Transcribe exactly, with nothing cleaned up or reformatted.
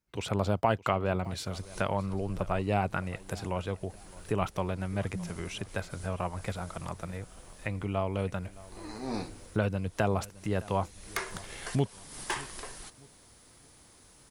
tuu sellaiseen paikkaan vielä, missä sitten on lunta tai jäätä, niin että sillä olisi joku tilastollinen merkitsevyys sitten sen seuraavan kesän kannalta, niin en kyllä ole löytänyt, löytänyt tällaista tietoa. Mut